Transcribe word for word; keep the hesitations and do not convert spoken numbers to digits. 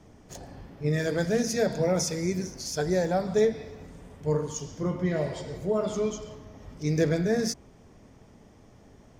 Y la independencia es poder seguir, salir adelante por sus propios esfuerzos. Independencia